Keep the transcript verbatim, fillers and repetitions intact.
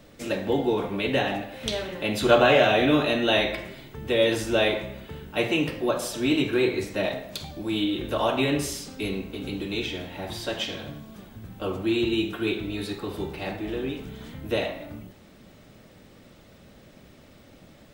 like Bogor, Medan, yeah, and Surabaya, you know, and like there's like, I think what's really great is that we, the audience in, in Indonesia have such a, a really great musical vocabulary that